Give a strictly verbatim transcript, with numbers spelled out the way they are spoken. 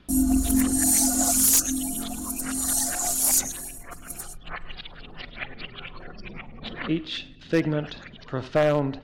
Each figment profound